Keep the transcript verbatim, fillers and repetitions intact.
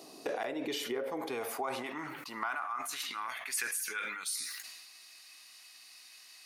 einige Schwerpunkte hervorheben, die meiner Ansicht nach gesetzt werden müssen.